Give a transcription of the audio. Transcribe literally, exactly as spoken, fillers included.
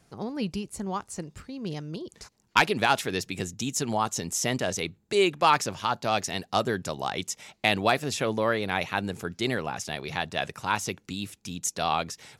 Only Dietz and Watson premium meat. I can vouch for this because Dietz and Watson sent us a big box of hot dogs and other delights. And wife of the show, Lori, and I had them for dinner last night. We had uh, the classic beef Dietz dogs